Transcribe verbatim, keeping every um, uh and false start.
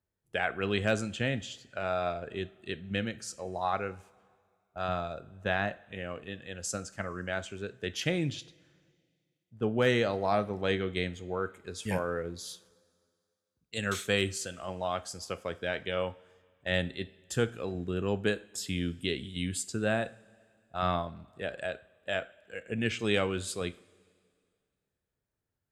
that really hasn't changed. Uh, it it mimics a lot of uh, that, you know, in, in a sense, kind of remasters it. They changed the way a lot of the Lego games work as yeah. far as interface and unlocks and stuff like that go. And it took a little bit to get used to that. Um, yeah, at, at initially I was like,